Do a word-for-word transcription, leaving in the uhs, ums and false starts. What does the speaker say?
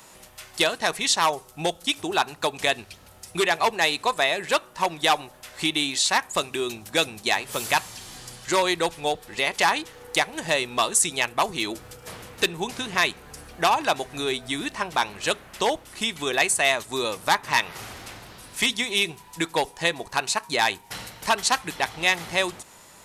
Chở theo phía sau một chiếc tủ lạnh cồng kềnh. Người đàn ông này có vẻ rất thông dong khi đi sát phần đường gần dải phân cách, rồi đột ngột rẽ trái, chẳng hề mở xi nhan báo hiệu. Tình huống thứ hai, đó là một người giữ thăng bằng rất tốt khi vừa lái xe vừa vác hàng. Phía dưới yên được cột thêm một thanh sắt dài. Thanh sắt được đặt ngang theo